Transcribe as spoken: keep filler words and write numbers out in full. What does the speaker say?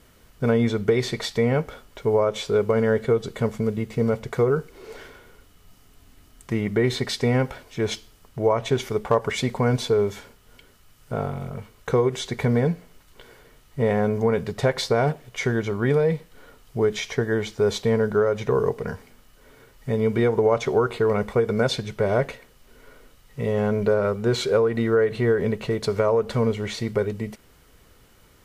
Then I use a basic stamp to watch the binary codes that come from the D T M F decoder. The basic stamp just watches for the proper sequence of uh, codes to come in, and when it detects that, it triggers a relay, which triggers the standard garage door opener. And you'll be able to watch it work here when I play the message back. And uh, this L E D right here indicates a valid tone is received by the D T M.